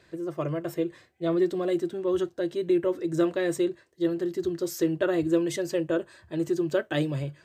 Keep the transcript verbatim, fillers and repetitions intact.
त्याचा फॉर्मॅट असेल, ज्यामध्ये तुम्हाला इथे तुम्ही पाहू शकता की डेट ऑफ एक्झाम काय असेल, त्याच्यानंतर इथे तुमचं सेंटर आहे एक्झामिनेशन सेंटर आणि इथे तुमचा टाईम आहे.